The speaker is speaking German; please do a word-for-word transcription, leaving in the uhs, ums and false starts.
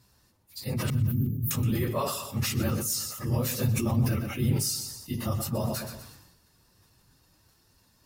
Hinter von Lebach und Schmelz verläuft entlang der Prims die Tatbad.